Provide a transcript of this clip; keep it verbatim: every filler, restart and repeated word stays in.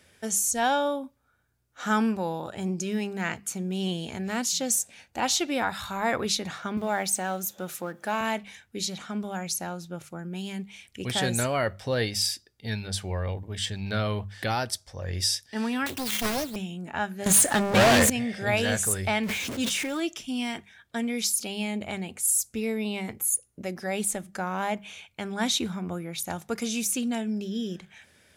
was so humble in doing that to me. And that's just, that should be our heart. We should humble ourselves before God. We should humble ourselves before man. Because we should know our place in this world. We should know God's place. And we aren't deserving of this amazing right, grace. Exactly. And you truly can't understand and experience the grace of God unless you humble yourself, because you see no need